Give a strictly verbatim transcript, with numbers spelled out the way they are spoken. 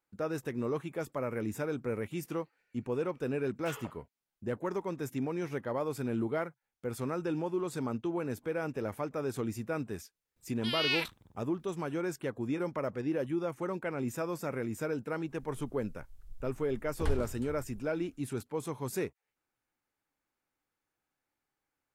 dificultades tecnológicas para realizar el preregistro y poder obtener el plástico. De acuerdo con testimonios recabados en el lugar, personal del módulo se mantuvo en espera ante la falta de solicitantes. Sin embargo, adultos mayores que acudieron para pedir ayuda fueron canalizados a realizar el trámite por su cuenta. Tal fue el caso de la señora Citlali y su esposo José,